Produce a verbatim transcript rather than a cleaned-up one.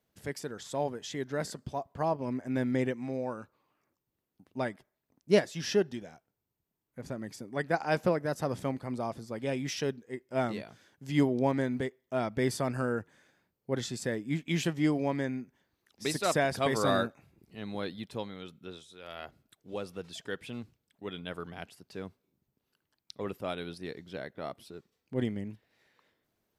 fix it or solve it. She addressed a pl- problem and then made it more like, yes, you should do that. If that makes sense. Like that, I feel like that's how the film comes off. Is like, yeah, you should um, yeah. view a woman ba- uh, based on her. What does she say? You you should view a woman based success off the cover based on art. Her, and what you told me was this uh, was the description. Would have never matched the two. I would have thought it was the exact opposite. What do you mean?